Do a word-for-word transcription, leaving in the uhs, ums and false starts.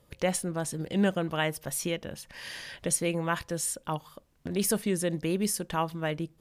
dessen, was im Inneren bereits passiert ist. Deswegen macht es auch nicht so viel Sinn, Babys zu taufen, weil die